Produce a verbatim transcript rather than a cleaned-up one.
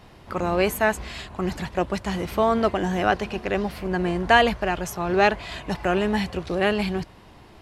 cordobesas, con nuestras propuestas de fondo, con los debates que creemos fundamentales para resolver los problemas estructurales de nuestro